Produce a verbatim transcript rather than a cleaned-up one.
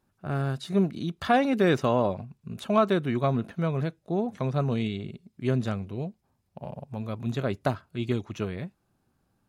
아, 지금 이 파행에 대해서 청와대도 유감을 표명을 했고 경산노위 위원장도 어, 뭔가 문제가 있다, 의결 구조에.